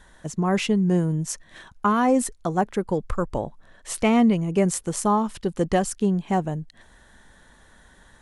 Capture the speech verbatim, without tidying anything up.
as Martian moons, eyes electrical purple, standing against the soft of the dusking heaven.